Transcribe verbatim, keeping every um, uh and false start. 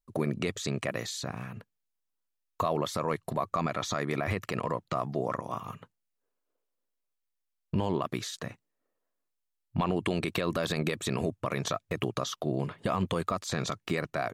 kuin Gepsin kädessään. Kaulassa roikkuva kamera sai vielä hetken odottaa vuoroaan. Nollapiste. Manu tunki keltaisen Gepsin hupparinsa etutaskuun ja antoi katsensa kiertää